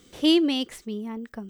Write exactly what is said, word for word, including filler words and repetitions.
He makes me uncomfortable.